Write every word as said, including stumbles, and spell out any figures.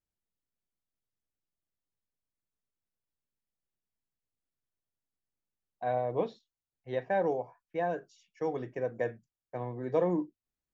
آه بص، هي فيها روح، فيها شغل كده بجد. كانوا بيقدروا